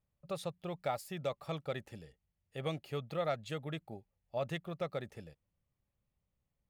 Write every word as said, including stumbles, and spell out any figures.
ଅଜାତଶତ୍ରୁ କାଶୀ ଦଖଲ କରିଥିଲେ ଏବଂ କ୍ଷୁଦ୍ର ରାଜ୍ୟଗୁଡ଼ିକୁ ଅଧିକୃତ କରିଥିଲେ ।